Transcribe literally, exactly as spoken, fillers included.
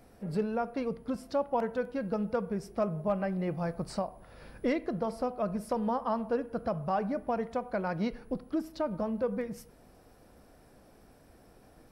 जिल्लाकै उत्कृष्ट पर्यटकीय गन्तव्य स्थल बनाइने भएको छ। एक दशक अघिसम्म आन्तरिक तथा बाह्य पर्यटकका लागि उत्कृष्ट गन्तव्य